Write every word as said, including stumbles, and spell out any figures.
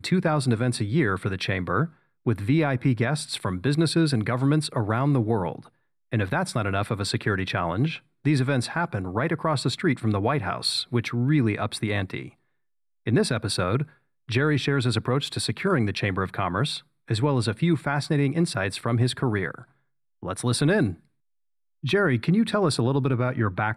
two thousand events a year for the Chamber, with V I P guests from businesses and governments around the world. And if that's not enough of a security challenge, these events happen right across the street from the White House, which really ups the ante. In this episode, Jerry shares his approach to securing the Chamber of Commerce, as well as a few fascinating insights from his career. Let's listen in. Jerry, can you tell us a little bit about your background